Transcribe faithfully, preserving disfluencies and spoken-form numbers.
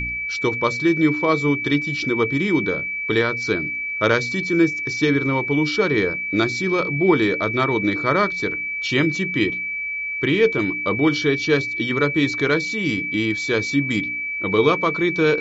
что в последнюю фазу третичного периода, плеоцен, растительность северного полушария носила более однородный характер, чем теперь. При этом большая часть европейской России и вся Сибирь была покрыта